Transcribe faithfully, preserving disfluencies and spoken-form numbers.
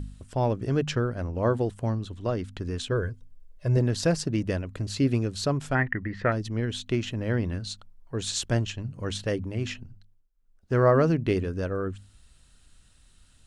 the fall of immature and larval forms of life to this earth, and the necessity then of conceiving of some factor besides mere stationariness or suspension or stagnation. There are other data that are